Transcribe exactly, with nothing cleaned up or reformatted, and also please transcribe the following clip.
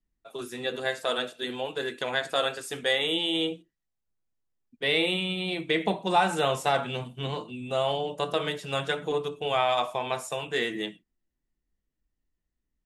A cozinha do restaurante do irmão dele, que é um restaurante assim bem, bem, bem popularzão, sabe? Não, não, não totalmente não de acordo com a, a formação dele.